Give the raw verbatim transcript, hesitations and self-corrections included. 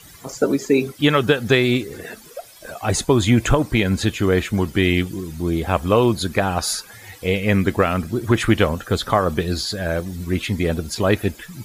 else that we see. You know, the, the I suppose utopian situation would be we have loads of gas in the ground, which we don't, because Corrib is uh, reaching the end of its life. It